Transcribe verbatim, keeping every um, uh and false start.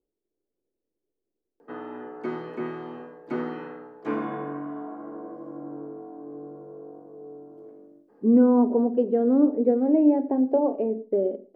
No, como que yo no, yo no leía tanto este,